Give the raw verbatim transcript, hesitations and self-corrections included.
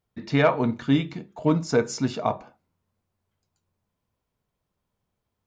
Militär und Krieg grundsätzlich ab.